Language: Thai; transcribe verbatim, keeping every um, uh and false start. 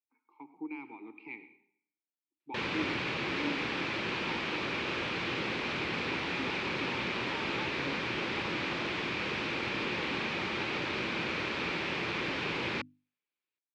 คู่หน้าบอร์ดรถแข่งบอร์ด